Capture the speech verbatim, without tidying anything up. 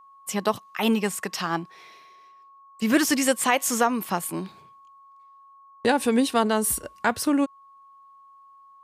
Hat sich ja doch einiges getan. Wie würdest du diese Zeit zusammenfassen? Ja, für mich waren das absolut